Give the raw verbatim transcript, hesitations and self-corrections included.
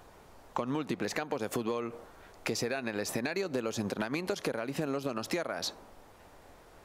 con múltiples campos de fútbol que serán el escenario de los entrenamientos que realicen los donostiarras.